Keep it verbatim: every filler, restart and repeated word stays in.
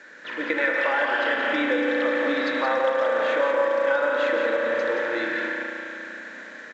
We can have five or ten feet of, of weeds piled up on the shoreline, not on the shoreline, it's the reef.